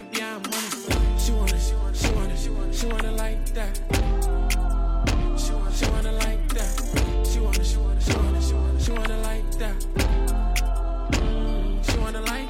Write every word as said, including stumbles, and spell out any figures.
Yeah, I'm on it. She want it, she want it, she want it, she want it like that. She want, she want it like that. She want it, she want it, she want it, she want it, she want it like that. Mm, she want it like